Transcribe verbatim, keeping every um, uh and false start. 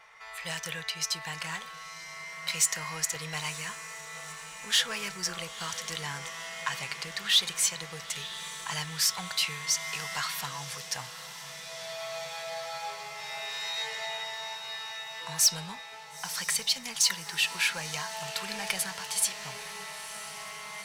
Fleur de lotus du Bengale, cristaux roses de l'Himalaya, Ushuaïa vous ouvre les portes de l'Inde avec de douces élixirs de beauté à la mousse onctueuse et au parfum envoûtant. En ce moment, offre exceptionnelle sur les douches Ushuaïa dans tous les magasins participants.